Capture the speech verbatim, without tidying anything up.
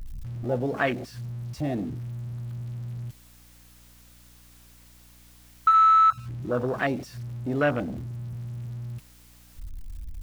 Level eight, ten. Level eight, eleven.